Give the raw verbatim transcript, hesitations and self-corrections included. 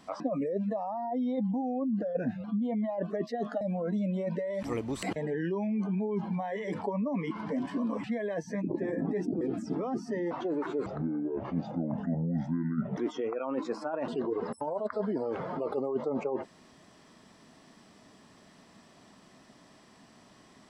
Dom'le, da, e bun, dar mie mi-ar plăcea ca o linie de trolebus lung, mult mai economic pentru noi. Și ele sunt destul de țioase. Ce ziceți? De ce? Erau necesare? Sigur. Arată bine, dacă ne uităm ce au